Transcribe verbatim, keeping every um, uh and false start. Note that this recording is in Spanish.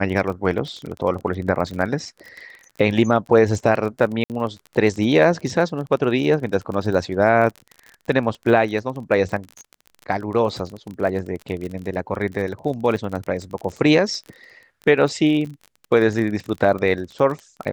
a llegar los vuelos, todos los vuelos internacionales. En Lima puedes estar también unos tres días, quizás unos cuatro días, mientras conoces la ciudad. Tenemos playas, no son playas tan calurosas, no son playas de que vienen de la corriente del Humboldt, son unas playas un poco frías, pero sí puedes disfrutar del surf. Hay